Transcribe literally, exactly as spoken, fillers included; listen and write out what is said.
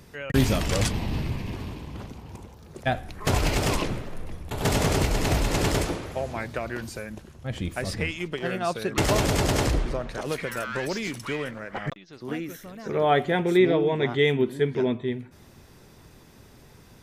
Freeze up, bro. Cat. Oh my god, you're insane. Actually, I hate you, but you're insane. He's on cat. Look at that, bro. What are you doing right now? Please. Bro, I can't believe I won a game with Simple on team.